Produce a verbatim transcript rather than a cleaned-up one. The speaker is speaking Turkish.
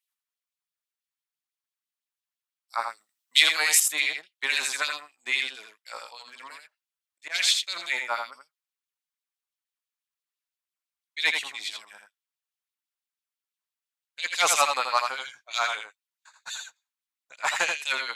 bir Mayıs değil, bir Haziran değildir on yirmi. Diğer şıklar neydi abi? bir Ekim diyeceğim yani. Ne kazandı var? Aynen. Tabii.